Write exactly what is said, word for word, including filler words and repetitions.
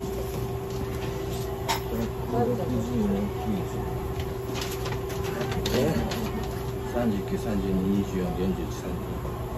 さんじゅうきゅう、さんじゅうに、にじゅうよん、よんじゅういち、さんじゅうに。